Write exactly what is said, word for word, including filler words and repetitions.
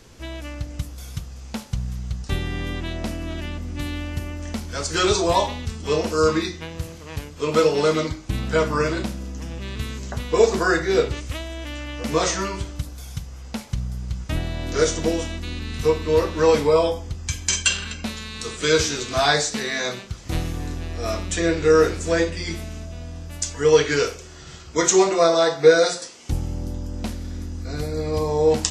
That's good as well. A little herby, a little bit of lemon pepper in it. Both are very good. The mushrooms, vegetables cooked really well. The fish is nice and uh, tender and flaky. Really good. Which one do I like best?